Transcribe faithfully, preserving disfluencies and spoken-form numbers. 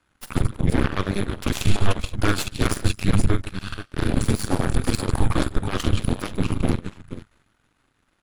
jego przeświadczać, dać jasny kierunek, wysyłać jakieś konkretne narzędzia do tego, żeby